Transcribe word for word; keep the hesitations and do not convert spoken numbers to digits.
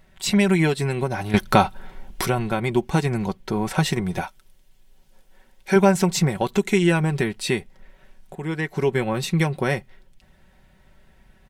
치매로 이어지는 건 아닐까 불안감이 높아지는 것도 사실입니다. 혈관성 치매 어떻게 이해하면 될지 고려대 구로병원 신경과의